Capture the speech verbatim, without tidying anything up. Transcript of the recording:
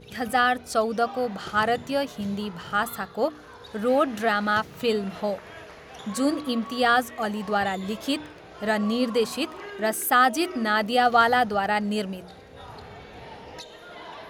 दुई हजार चौधको भारतीय हिन्दी भाषाको रोड ड्रामा फिल्म हो जुन इम्तियाज अलीद्वारा लिखित र निर्देशित र साजिद नादियावालाद्वारा निर्मित।